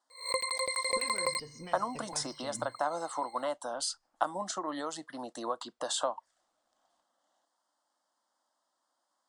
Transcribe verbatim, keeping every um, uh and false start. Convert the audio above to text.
En un principi es tractava de furgonetes amb un sorollós i primitiu equip de so.